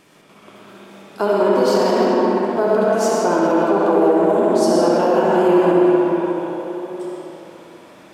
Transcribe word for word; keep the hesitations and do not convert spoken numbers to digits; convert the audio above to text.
El mateix any va participar en la Copa del Món celebrada a Miami.